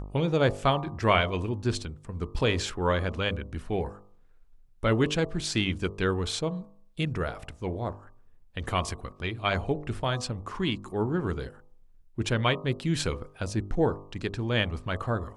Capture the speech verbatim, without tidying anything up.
only that I found it drive a little distant from the place where I had landed before, by which I perceived that there was some indraft of the water, and consequently I hoped to find some creek or river there, which I might make use of as a port to get to land with my cargo.